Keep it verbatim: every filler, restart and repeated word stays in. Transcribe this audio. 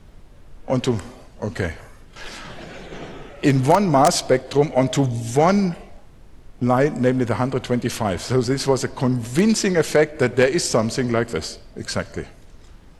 onto, okay, in one mass spectrum onto one line, namely the one hundred twenty-five. So this was a convincing effect that there is something like this, exactly.